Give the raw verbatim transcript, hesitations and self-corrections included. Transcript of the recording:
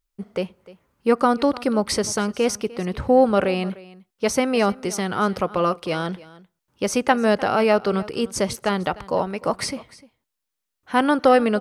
joka on tutkimuksessaan keskittynyt huumoriin ja semioottiseen antropologiaan ja sitä myötä ajautunut itse stand-up-koomikoksi. Hän on toiminut